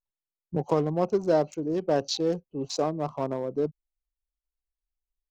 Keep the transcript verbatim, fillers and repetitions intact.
مکالمات ضبط شده بچه، دوستان و خانواده